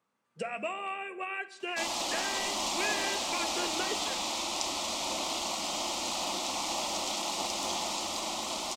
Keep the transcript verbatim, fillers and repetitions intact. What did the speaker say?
The boy watched the stage with consternation.